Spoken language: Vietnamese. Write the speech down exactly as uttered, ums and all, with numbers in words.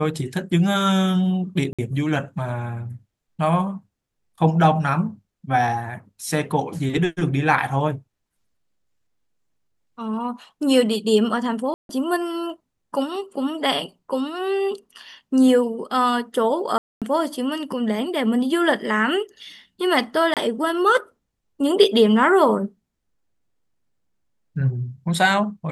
Tôi chỉ thích những ờ, địa điểm du lịch mà nó không đông lắm và xe cộ dễ đường đi lại thôi. Ờ, nhiều địa điểm ở thành phố Hồ Chí Minh cũng cũng để cũng nhiều ờ, chỗ ở thành phố Hồ Chí Minh cũng đáng để mình đi du lịch lắm, nhưng mà tôi lại quên mất những địa điểm đó rồi. Ừ, không sao,